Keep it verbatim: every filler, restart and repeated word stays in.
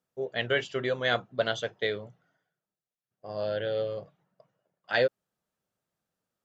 वो Android studio में आप बना सकते हो। और आईओ